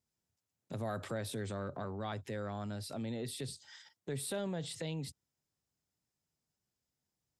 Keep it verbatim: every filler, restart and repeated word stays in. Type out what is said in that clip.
of our oppressors are are right there on us. I mean, it's just, there's so much things